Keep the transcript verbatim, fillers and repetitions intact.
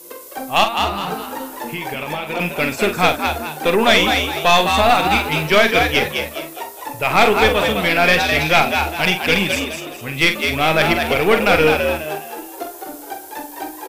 ही गरमागरम कणसं खात तरुणाई पावसाळा अगदी एन्जॉय करते. दहा रुपये पासून मिळणाऱ्या शेंगा आणि कणीस म्हणजे कुणालाही परवडणार